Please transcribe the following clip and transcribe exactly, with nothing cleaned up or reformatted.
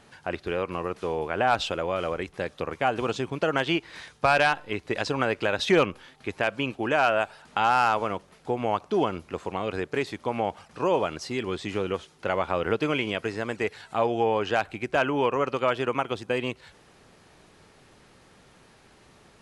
al historiador Norberto Galazo, al abogado laboralista Héctor Recalde. Bueno, se juntaron allí para este, hacer una declaración que está vinculada a, bueno, cómo actúan los formadores de precios y cómo roban, ¿sí?, el bolsillo de los trabajadores. Lo tengo en línea precisamente a Hugo Yasky. ¿Qué tal, Hugo? Roberto Caballero, Marcos Cittadini.